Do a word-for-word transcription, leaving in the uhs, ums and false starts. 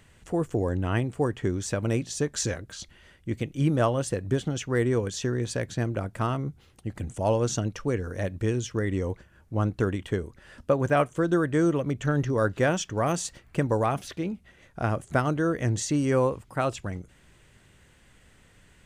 four four nine four two, seven eight six six. You can email us at businessradio at sirius x m dot com. You can follow us on Twitter at biz radio one thirty-two. But without further ado, let me turn to our guest, Ross Kimbarofsky, uh, founder and C E O of CrowdSpring.